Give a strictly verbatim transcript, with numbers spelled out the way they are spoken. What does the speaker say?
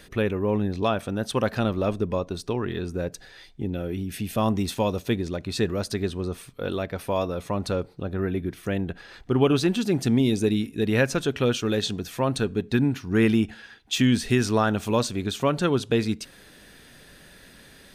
played a role in his life. And that's what I kind of loved about the story, is that, you know, he, he found these father figures. Like you said, Rusticus was a, like a father, Fronto, like a really good friend. But what was interesting to me is that he that he had such a close relation with Fronto, but didn't really choose his line of philosophy, because Fronto was basically